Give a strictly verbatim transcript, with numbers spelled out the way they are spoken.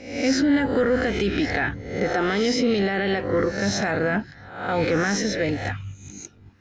Es una curruca típica, de tamaño similar a la curruca sarda, aunque más esbelta.